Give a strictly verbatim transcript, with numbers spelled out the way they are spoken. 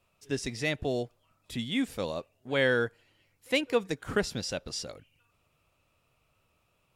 this example to you, Philip, where think of the Christmas episode.